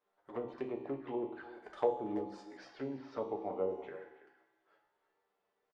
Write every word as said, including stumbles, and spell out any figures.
we're going to take a quick look at how to use Extreme Sample Converter.